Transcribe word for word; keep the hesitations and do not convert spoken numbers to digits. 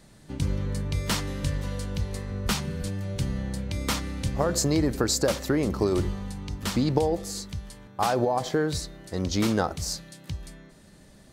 Parts needed for step three include B bolts, eye washers, and G nuts.